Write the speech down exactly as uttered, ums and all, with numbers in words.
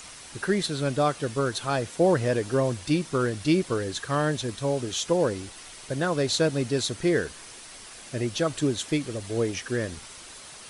The creases on Doctor Bird's high forehead had grown deeper and deeper as Carnes had told his story, but now they suddenly disappeared, and he jumped to his feet with a boyish grin.